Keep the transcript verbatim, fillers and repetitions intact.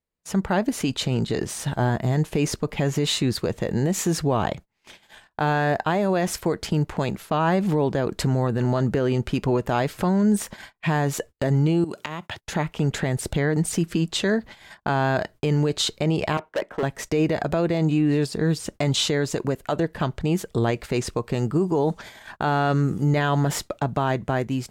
some privacy changes, uh, and Facebook has issues with it, and this is why. Uh, iOS fourteen point five, rolled out to more than one billion people with iPhones, has a new app tracking transparency feature uh, in which any app that collects data about end users and shares it with other companies like Facebook and Google um, now must abide by these